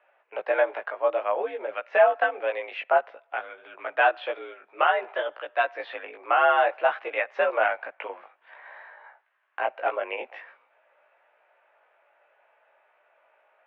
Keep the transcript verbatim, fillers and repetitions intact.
נותן להם את הכבוד הראוי, מבצע אותם, ואני נשפט על מדד של מה האינטרפרטציה שלי, מה הצלחתי לייצר מהכתוב. את אמנית?